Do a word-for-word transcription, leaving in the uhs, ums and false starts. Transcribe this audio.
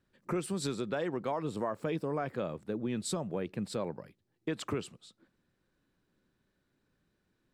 Christmas is a day, regardless of our faith or lack of, that we in some way can celebrate. It's Christmas.